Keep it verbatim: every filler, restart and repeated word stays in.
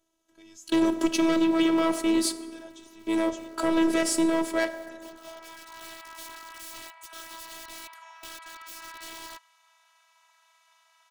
You put your money where your mouth is. You know, come invest in off rap.